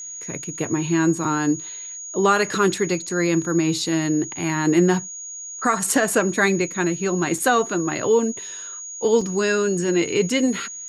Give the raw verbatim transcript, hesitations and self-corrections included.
I could get my hands on. A lot of contradictory information. And in the process, I'm trying to kind of heal myself and my own old wounds. And it, it didn't